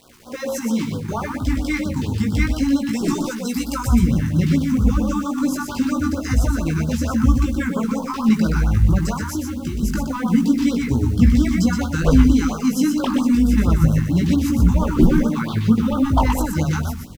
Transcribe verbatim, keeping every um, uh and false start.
Fans सही ball cricket को cricket खेलने के लिए दो गतिविधि काफी है, लेकिन इन बॉल दोनों के साथ खेलोगे तो ऐसा लगेगा जैसे अमरूद के पेड़ पर दो आम निकल आए। मजाक से इसका पार्ट भी क्रिकेट को क्रिकेट ज्यादातर इंडिया एशियन कंट्रीज में फेमस है, लेकिन फुटबॉल फुटबॉल में ऐसा ज्यादा